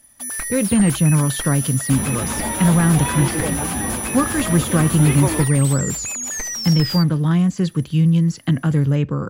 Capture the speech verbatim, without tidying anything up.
There had been a general strike in Saint Louis and around the country. Workers were striking against the railroads, and they formed alliances with unions and other laborers.